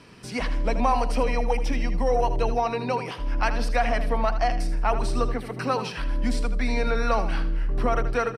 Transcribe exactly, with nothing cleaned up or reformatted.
Yeah, like mama told you, wait till you grow up, don't wanna know ya. I just got head from my ex, I was looking for closure. Used to being alone, product of the